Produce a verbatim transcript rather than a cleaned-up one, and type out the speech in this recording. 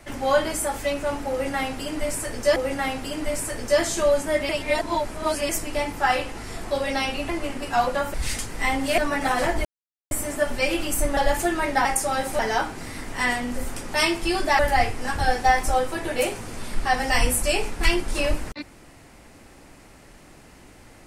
The world is suffering from COVID nineteen. This just COVID nineteen. This just shows that yes, we can fight COVID nineteen and we'll be out of it. And yes, the mandala. This is the very decent, colorful mandala. That's all for Allah. And thank you. That right now. Uh, that's all for today. Have a nice day. Thank you.